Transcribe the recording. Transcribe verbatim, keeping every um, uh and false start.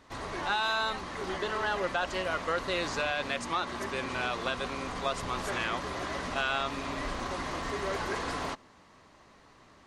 Um, we've been around, we're about to hit, our birthday is uh, next month. It's been uh, eleven plus months now. Um,